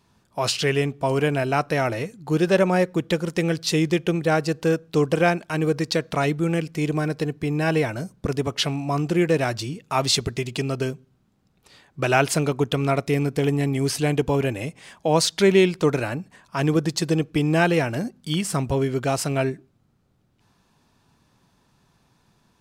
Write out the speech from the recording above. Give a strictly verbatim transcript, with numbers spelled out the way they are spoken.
Australian പൗരനല്ലാത്തയാളെ ഗുരുതരമായ കുറ്റകൃത്യങ്ങൾ ചെയ്തിട്ടും രാജ്യത്ത് തുടരാൻ അനുവദിച്ച ട്രൈബ്യൂണൽ തീരുമാനത്തിന് പിന്നാലെയാണ് പ്രതിപക്ഷം മന്ത്രിയുടെ രാജി ആവശ്യപ്പെട്ടിരിക്കുന്നത്. ബലാത്സംഗ കുറ്റം നടത്തിയെന്ന് തെളിഞ്ഞ ന്യൂസിലാൻഡ് പൗരനെ ഓസ്ട്രേലിയയിൽ തുടരാൻ അനുവദിച്ചതിന് പിന്നാലെയാണ് ഈ സംഭവവികാസങ്ങൾ.